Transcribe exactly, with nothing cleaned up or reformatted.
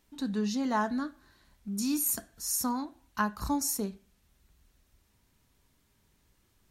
Route de Gélannes, dix, cent à Crancé